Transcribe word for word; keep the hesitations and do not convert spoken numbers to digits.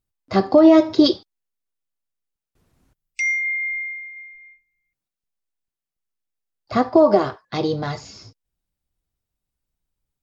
たこ焼き。たこがあります。